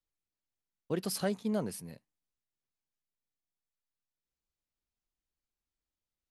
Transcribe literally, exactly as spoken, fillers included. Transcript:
割と最近なんですね。